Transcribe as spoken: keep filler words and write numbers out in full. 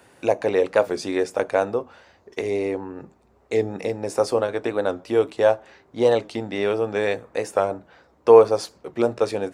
la calidad del café sigue destacando. Eh, en, en esta zona que te digo, en Antioquia y en el Quindío, es donde están todas esas plantaciones